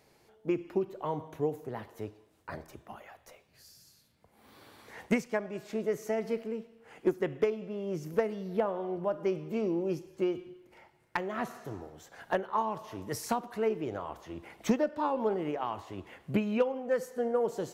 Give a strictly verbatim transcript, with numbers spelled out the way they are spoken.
be put on prophylactic antibiotics. This can be treated surgically. If the baby is very young, what they do is the anastomose, an artery, the subclavian artery, to the pulmonary artery, beyond the stenosis,